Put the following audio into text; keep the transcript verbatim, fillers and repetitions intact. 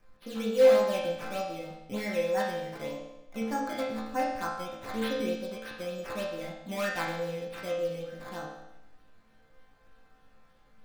He was a year older than Sylvia, nearly eleven years old, and felt that it was quite proper that he should be able to explain to Sylvia more about Elena than Sylvia knew herself.